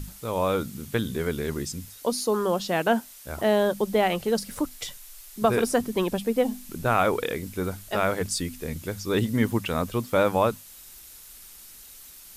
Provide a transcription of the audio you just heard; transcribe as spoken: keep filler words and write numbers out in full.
Det var veldig, veldig recent. Og så nå skjer det. Ja. Eh, og det er egentlig ganske fort. Bare det, for å sette ting i perspektiv. Det er jo egentlig det. Det er jo helt sykt egentlig. Så det gikk mye fortere enn jeg trodde, for jeg var